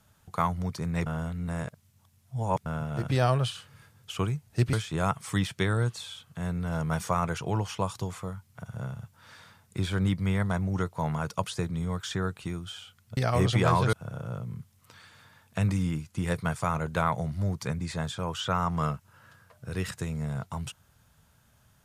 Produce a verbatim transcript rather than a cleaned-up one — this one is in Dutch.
elkaar ontmoet in Nederland. Uh, uh, Hippie-ouders? Sorry? Hippies? Ja, Free Spirits. En uh, mijn vader is oorlogsslachtoffer. Uh, is er niet meer. Mijn moeder kwam uit upstate New York, Syracuse. Uh, Hippie-ouders. Uh, en die, die heeft mijn vader daar ontmoet. En die zijn zo samen richting uh, Amsterdam.